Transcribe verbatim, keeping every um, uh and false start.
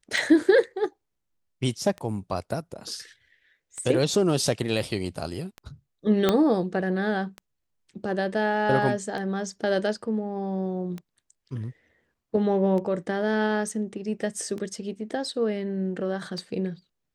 Pizza con patatas. Pero Sí, eso no es sacrilegio en Italia. no, para nada. Pero con... Patatas, además, patatas como, Ujú. como cortadas en tiritas súper chiquititas o en rodajas finas.